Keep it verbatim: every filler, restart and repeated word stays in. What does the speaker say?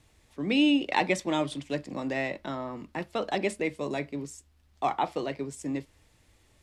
for me, I guess when I was reflecting on that, um, I felt, I guess they felt like it was, or I felt like it was significant.